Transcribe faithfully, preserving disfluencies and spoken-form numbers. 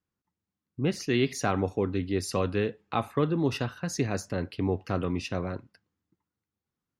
مثل یک سرماخوردگی ساده، افراد مشخصی هستند که مبتلا می شوند.